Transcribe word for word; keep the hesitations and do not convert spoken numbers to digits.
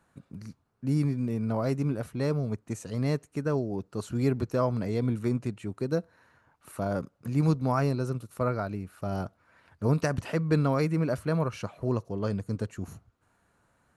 ليه إن النوعية دي من الأفلام ومن التسعينات كده، والتصوير بتاعه من أيام الفينتج وكده، فليه مود معين لازم تتفرج عليه. فلو انت بتحب النوعية دي من الأفلام أرشحهولك والله إنك انت تشوفه.